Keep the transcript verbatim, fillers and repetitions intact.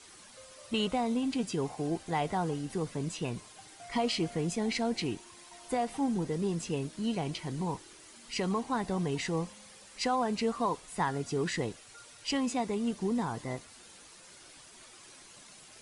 李旦拎着酒壶来到了一座坟前，开始焚香烧纸，在父母的面前依然沉默，什么话都没说。烧完之后洒了酒水，剩下的一股脑的